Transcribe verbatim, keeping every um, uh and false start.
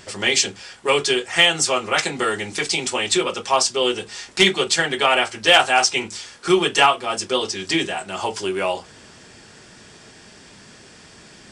Reformation, wrote to Hans von Reckenberg in fifteen twenty-two about the possibility that people would turn to God after death, asking who would doubt God's ability to do that. Now hopefully we all